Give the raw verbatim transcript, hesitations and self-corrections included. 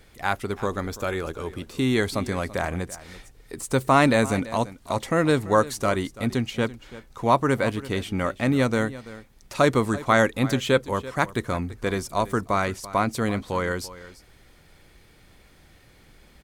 after the program of study, like O P T or something like that. And it's It's defined as an al- alternative work study, internship, cooperative education, or any other type of required internship or practicum that is offered by sponsoring employers